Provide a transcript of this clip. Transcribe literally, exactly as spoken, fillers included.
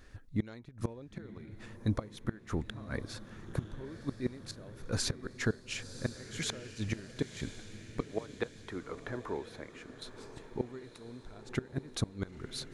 united voluntarily and by spiritual ties, composed within itself a separate church, and exercised the jurisdiction, but one destitute of temporal sanctions, over its own pastor and its own members.